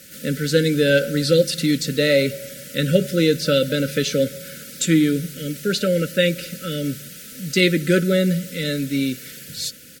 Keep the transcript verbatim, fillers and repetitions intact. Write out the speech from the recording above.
and presenting the results to you today, and hopefully it's uh, beneficial to you. Um, first, I want to thank um, David Goodwin and the